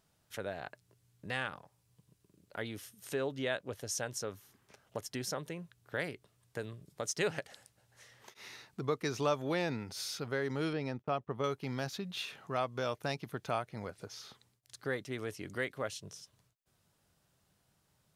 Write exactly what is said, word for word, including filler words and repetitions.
for that. Now, are you filled yet with a sense of, let's do something? Great. Then let's do it. The book is Love Wins, a very moving and thought-provoking message. Rob Bell, thank you for talking with us. It's great to be with you. Great questions.